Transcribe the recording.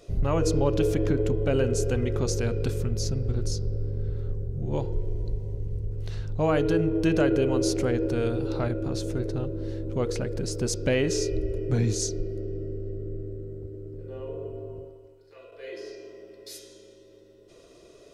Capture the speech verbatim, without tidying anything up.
Now it's more difficult to balance them because they are different symbols. Whoa. Oh, I didn't, did I demonstrate the high pass filter? It works like this. This bass, bass.